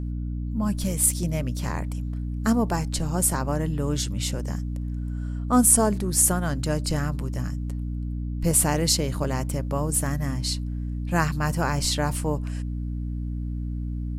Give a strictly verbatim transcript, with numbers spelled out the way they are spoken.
ما که اسکی نمی کردیم، اما بچه ها سوار لوژ می شدند. آن سال دوستان آنجا جمع بودند. پسر شیخ الاطباء و زنش، رحمت و اشرف و